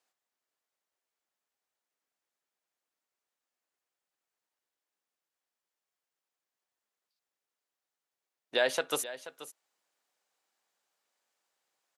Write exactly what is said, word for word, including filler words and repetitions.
Ja, ich habe das ja, ich habe das